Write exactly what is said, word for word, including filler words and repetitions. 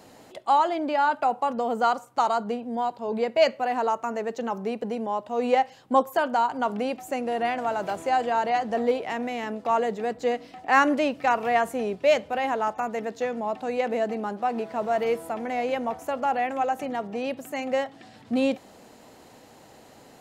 All India topper ਦੋ ਹਜ਼ਾਰ ਸਤਾਰਾਂ ਦੀ ਮੌਤ ਹੋ ਗਈ ਹੈ। ਭੇਦ ਭਰੇ ਹਾਲਾਤਾਂ ਦੇ ਵਿੱਚ ਨਵਦੀਪ ਦੀ ਮੌਤ ਹੋਈ ਹੈ। ਮੁਕਤਸਰ ਦਾ ਨਵਦੀਪ ਸਿੰਘ ਰਹਿਣ ਵਾਲਾ ਦੱਸਿਆ ਜਾ ਰਿਹਾ ਹੈ। Delhi M A M college ਵਿੱਚ ਐਮ ਡੀ ਕਰ ਰਿਹਾ ਸੀ। ਭੇਦ ਭਰੇ ਹਾਲਾਤਾਂ ਦੇ ਵਿੱਚ ਮੌਤ ਹੋਈ ਹੈ। ਬੇहद ਹੀ ਮੰਦਭਾਗੀ ਖਬਰ ਇਹ ਸਾਹਮਣੇ ਆਈ ਹੈ। ਮੁਕਤਸਰ ਦਾ ਰਹਿਣ ਵਾਲਾ ਸੀ ਨਵਦੀਪ ਸਿੰਘ ਨੀਟ